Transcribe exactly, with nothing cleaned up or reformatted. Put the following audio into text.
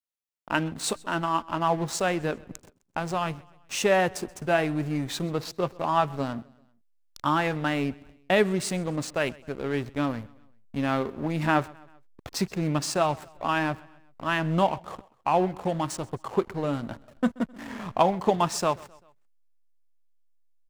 And, so, and, I, and I will say that as I share t- today with you some of the stuff that I've learned, I have made every single mistake that there is going. You know, we have, particularly myself, I have, I am not, a, I won't call myself a quick learner. I won't call myself